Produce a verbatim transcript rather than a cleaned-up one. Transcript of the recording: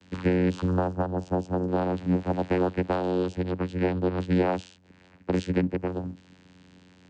Muchísimas gracias, saludos, mucha mateo, ¿qué tal, señor presidente? Buenos días, presidente, perdón.